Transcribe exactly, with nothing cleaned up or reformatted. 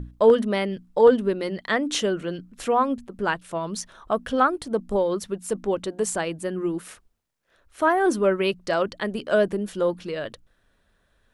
Old men, old women, and children thronged the platforms or clung to the poles which supported the sides and roof. Fires were raked out and the earthen floor cleared.